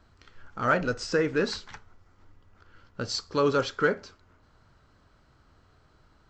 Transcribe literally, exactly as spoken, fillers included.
All right, let's save this. Let's close our script.